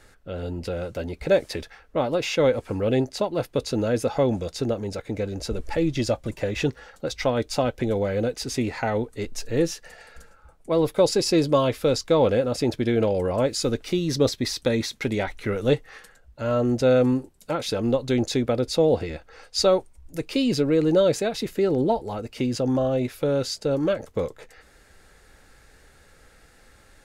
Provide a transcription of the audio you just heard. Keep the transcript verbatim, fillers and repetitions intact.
and uh, then you're connected. Right, let's show it up and running. Top left button there is the home button. That means I can get into the Pages application. Let's try typing away on it to see how it is. Well, of course, this is my first go on it, and I seem to be doing all right. So the keys must be spaced pretty accurately, and um, actually I'm not doing too bad at all here. So the keys are really nice. They actually feel a lot like the keys on my first uh, MacBook.